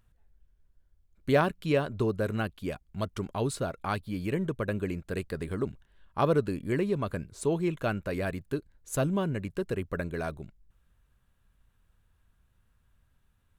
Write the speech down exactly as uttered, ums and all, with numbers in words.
பியார் கியா தோ தர்னா கியா மற்றும் ஔசார் ஆகிய இரண்டு படங்களின் திரைக்கதைகளும் அவரது இளைய மகன் சோஹைல் கான் தயாரித்து, சல்மான் நடித்த திரைப்படங்களாகும்.